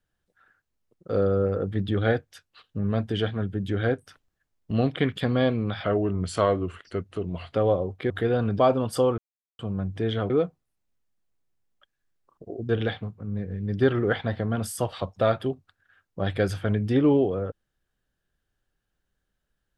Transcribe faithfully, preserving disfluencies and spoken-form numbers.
آه، فيديوهات، ونمنتج احنا الفيديوهات. ممكن كمان نحاول نساعده في كتابة المحتوى أو كده كده، إن بعد ما نصور ونمنتجها وكده، ندير له احنا ندير له احنا كمان الصفحة بتاعته، وهكذا. فنديله